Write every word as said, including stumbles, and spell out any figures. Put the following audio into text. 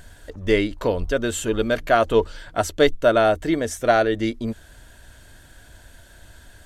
dei conti. Adesso il mercato aspetta la trimestrale di